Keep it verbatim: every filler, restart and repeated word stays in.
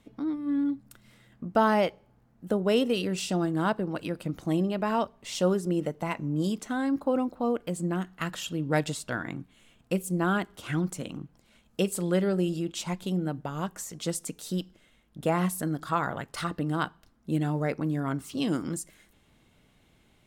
mm, but the way that you're showing up and what you're complaining about shows me that that me time, quote unquote, is not actually registering. It's not counting. It's literally you checking the box just to keep gas in the car, like topping up, you know, right when you're on fumes.